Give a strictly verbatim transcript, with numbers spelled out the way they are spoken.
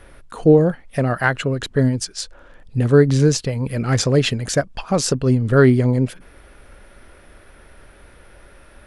core and our actual experiences, never existing in isolation except possibly in very young infants.